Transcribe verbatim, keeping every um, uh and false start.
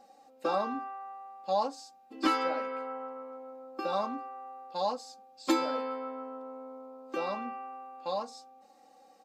thumb, pause, strike, thumb, pause, strike, thumb, pause,